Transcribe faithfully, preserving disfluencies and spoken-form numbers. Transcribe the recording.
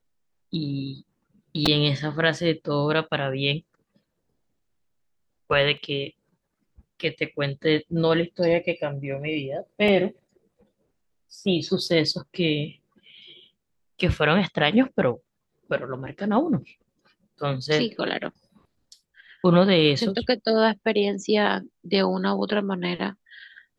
Y, y en esa frase de todo obra para bien, puede que, que te cuente no la historia que cambió mi vida, pero sí sucesos que, que fueron extraños, pero, pero lo marcan a uno. Entonces, Sí, claro. uno de Siento esos, que toda experiencia de una u otra manera